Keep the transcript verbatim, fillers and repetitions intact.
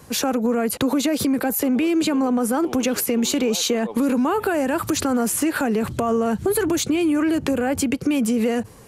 шаргурать. Тухожа химикатсен бейм жамламазан пучаксем шереще. Вырма кайрах пышланасы халех пала. Он зарбушне юрле тыра тибет медиве.